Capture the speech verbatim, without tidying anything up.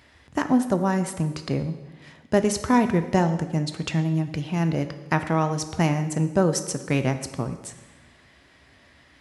That was the wise thing to do, but his pride rebelled against returning empty-handed after all his plans and boasts of great exploits.